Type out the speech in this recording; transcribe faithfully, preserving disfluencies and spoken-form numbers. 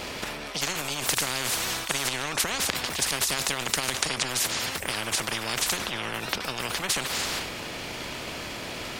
You didn't need to drive any of your own traffic. You just kind of sat there on the product pages, and if somebody watched it, you earned a little commission.